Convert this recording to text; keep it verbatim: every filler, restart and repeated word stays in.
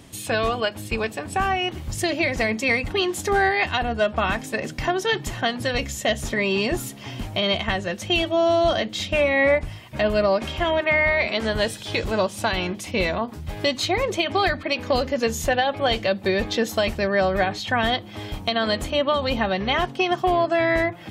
So let's see what's inside. So here's our Dairy Queen store out of the box. It comes with tons of accessories, and it has a table, a chair, a little counter, and then this cute little sign too. The chair and table are pretty cool because it's set up like a booth, just like the real restaurant. And on the table we have a napkin holder,